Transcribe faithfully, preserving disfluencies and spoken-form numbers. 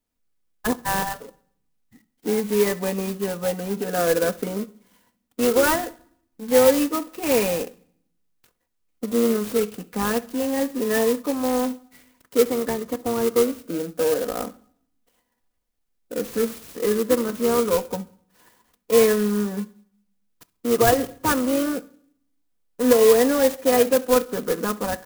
Ajá. Sí, sí, es buenísimo, es buenísimo, la verdad, sí. Igual, yo digo que, yo no sé, que cada quien al final es como que se engancha con algo distinto, ¿verdad? Eso es, eso es demasiado loco. Em, Igual también lo bueno es que hay deportes, ¿verdad? Para